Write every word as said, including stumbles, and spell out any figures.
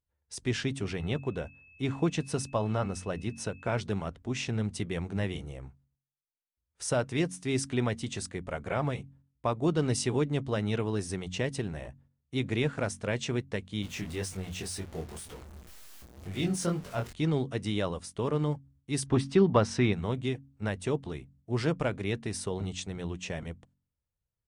Спешить уже некуда, и хочется сполна насладиться каждым отпущенным тебе мгновением. В соответствии с климатической программой, погода на сегодня планировалась замечательная, и грех растрачивать такие чудесные часы попусту. Винсент откинул одеяло в сторону и спустил босые ноги на теплый, уже прогретый солнечными лучами.